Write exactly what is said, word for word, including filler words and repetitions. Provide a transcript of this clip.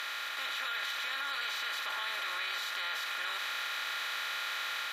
Insurance generally sits behind the raised desk. No